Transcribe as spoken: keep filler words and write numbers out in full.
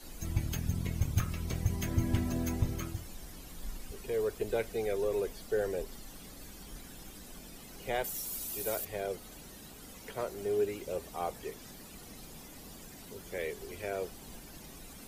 Okay, we're conducting a little experiment. Cats do not have continuity of objects. Okay, we have